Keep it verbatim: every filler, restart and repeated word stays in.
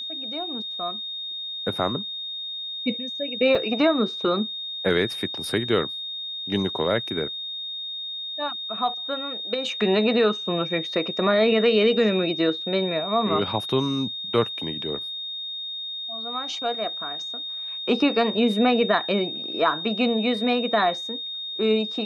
Fitness'a gidiyor musun? Efendim? Fitness'a gidiyor, gidiyor musun? Evet, fitness'a gidiyorum. Günlük olarak giderim. Ya haftanın beş günü gidiyorsundur yüksek ihtimalle ya da yedi günü mü gidiyorsun bilmiyorum Ee, ama haftanın dört günü gidiyorum. o zaman şöyle yaparsın. İki gün yüzme gider, e, yani bir gün yüzmeye gidersin. E, iki